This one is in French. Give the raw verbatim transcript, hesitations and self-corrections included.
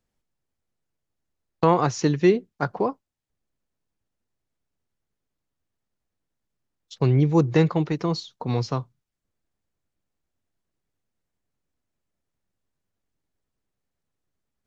Tend à s'élever à quoi? Son niveau d'incompétence. Comment ça?